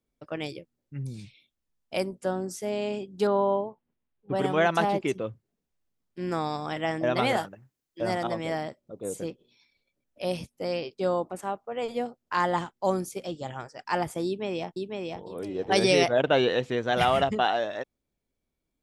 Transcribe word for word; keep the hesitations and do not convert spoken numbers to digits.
con ellos. Ujú. Entonces yo, ¿Tu buena primo era más muchacha, chiquito? no, eran Era de más mi edad, grande. no Era, eran ah, de mi ok. edad, Ok, ok. sí. Este, yo pasaba por ellos a las once, ay, a las once, a las seis y media, y media, y Oye, media, te iba para a decir, llegar, Berta, y- si esa es la hora para